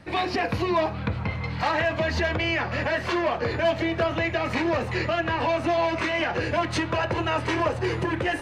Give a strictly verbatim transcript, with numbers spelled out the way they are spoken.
A revanche é sua, a revanche é minha, é sua. Eu vim das leis das ruas, Ana Rosa odeia, eu te bato nas ruas, porque